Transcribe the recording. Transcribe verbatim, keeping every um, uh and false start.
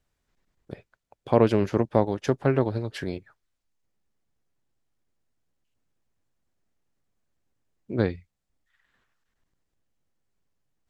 네. 바로 좀 졸업하고 취업하려고 생각 중이에요. 네.